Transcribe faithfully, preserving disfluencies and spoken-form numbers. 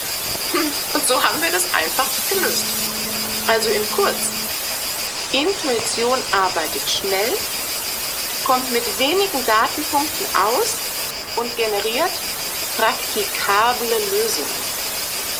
Und so haben wir das einfach gelöst. Also in kurz. Intuition arbeitet schnell, kommt mit wenigen Datenpunkten aus und generiert praktikable Lösungen.